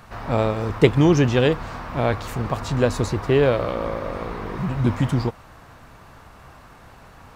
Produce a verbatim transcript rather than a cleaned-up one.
euh, techno, je dirais, euh, qui font partie de la société euh, depuis toujours.